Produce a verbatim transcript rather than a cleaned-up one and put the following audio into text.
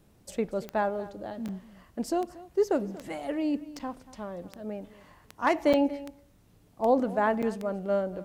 street was parallel to that. Mm. And so these were very tough times. I mean, I think all the values one learned